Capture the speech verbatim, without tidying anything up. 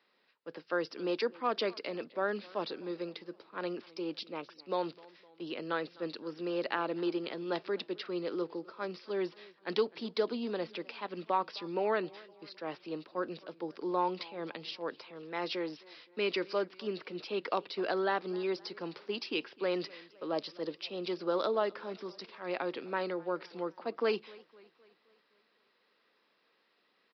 With the first major project in Burnfoot moving to the planning stage next month. The announcement was made at a meeting in Lifford between local councillors and O P W Minister Kevin Boxer-Moran, who stressed the importance of both long-term and short-term measures. Major flood schemes can take up to eleven years to complete, he explained, but legislative changes will allow councils to carry out minor works more quickly.